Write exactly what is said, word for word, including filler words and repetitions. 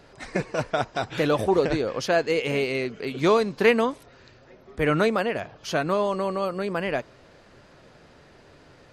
Te lo juro, tío. O sea, eh, eh, yo entreno, pero no hay manera. O sea, no, no, no, no hay manera.